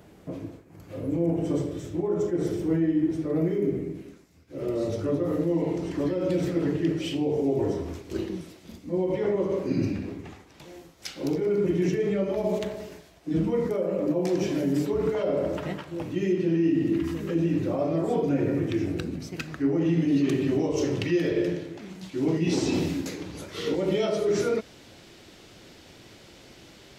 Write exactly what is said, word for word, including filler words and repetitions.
ну, со, с творческой со своей стороны э, сказать, ну, сказать несколько таких слов, образов. Ну, во-первых, вот это притяжение, оно не только научное, не только деятелей элиты, а народное притяжение к его имени, к его судьбе, к его миссии. Вот я совершенно